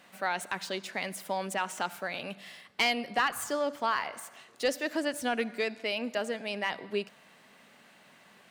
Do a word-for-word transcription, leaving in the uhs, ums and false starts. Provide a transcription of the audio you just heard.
for us actually transforms our suffering. And that still applies. Just because it's not a good thing doesn't mean that we